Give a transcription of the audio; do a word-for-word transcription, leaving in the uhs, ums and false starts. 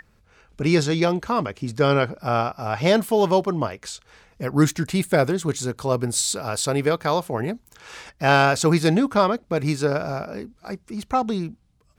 but he is a young comic. He's done a, a, a handful of open mics at Rooster T. Feathers, which is a club in uh, Sunnyvale, California. Uh, so he's a new comic, but he's a uh, I, he's probably